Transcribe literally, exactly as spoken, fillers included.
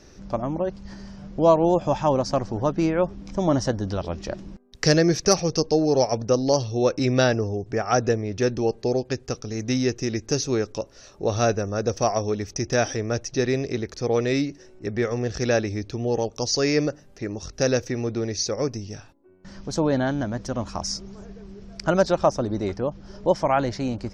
طال عمرك، واروح واحاول اصرفه وابيعه ثم انا اسدد للرجال. كان مفتاح تطور عبد الله هو إيمانه بعدم جدوى الطرق التقليدية للتسويق، وهذا ما دفعه لافتتاح متجر إلكتروني يبيع من خلاله تمور القصيم في مختلف مدن السعودية. وسوينا لنا متجر خاص. المتجر الخاص اللي بديته وفر علي شيء كثير.